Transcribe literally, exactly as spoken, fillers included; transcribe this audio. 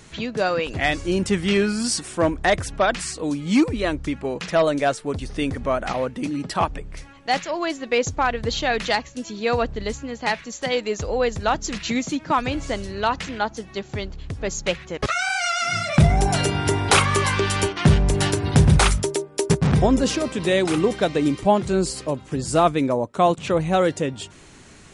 you going. And interviews from expats or you young people telling us what you think about our daily topic. That's always the best part of the show, Jackson, to hear what the listeners have to say. There's always lots of juicy comments and lots and lots of different perspectives. On the show today, we look at the importance of preserving our cultural heritage.